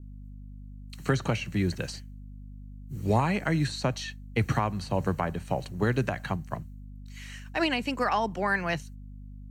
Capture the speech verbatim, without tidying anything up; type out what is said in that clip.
First question for you is this. Why are you such a problem solver by default? Where did that come from? I mean, I think we're all born with